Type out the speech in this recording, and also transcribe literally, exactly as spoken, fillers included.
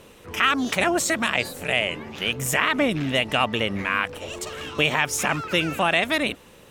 Come closer, my friend. Examine the goblin market. We have something for everyone.